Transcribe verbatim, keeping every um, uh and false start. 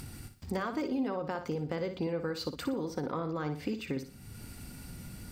Now that you know about the embedded universal tools and online features,